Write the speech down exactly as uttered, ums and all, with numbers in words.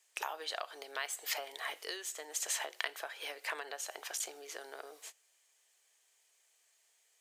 glaube ich, auch in den meisten Fällen halt ist, dann ist das halt einfach, hier kann man das einfach sehen wie so eine